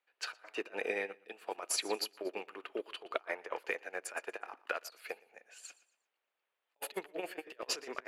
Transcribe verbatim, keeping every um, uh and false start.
Tragt ihr dann in den Informationsbogen Bluthochdruck ein, der auf der Internetseite der Abda zu finden ist. Auf dem Bogen findet ihr außerdem